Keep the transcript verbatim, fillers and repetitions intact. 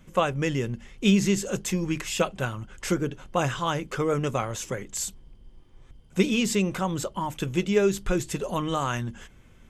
five million eases a two-week shutdown triggered by high coronavirus rates. The easing comes after videos posted online